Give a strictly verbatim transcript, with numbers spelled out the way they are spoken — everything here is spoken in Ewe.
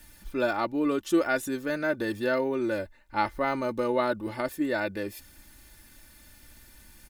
ƒle abolo tso asi vɛ na ɖeviawo le aƒea me be woaɖu hafi yeaɖe